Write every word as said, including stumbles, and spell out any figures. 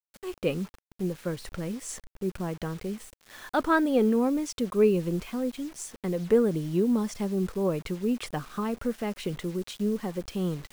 "Acting, in the first place," replied Dantès, "upon the enormous degree of intelligence and ability you must have employed to reach the high perfection to which you have attained.